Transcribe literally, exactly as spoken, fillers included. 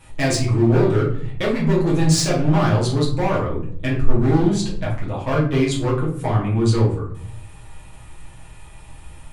As he grew older, every book within seven miles was borrowed and perused after the hard day's work of farming was over.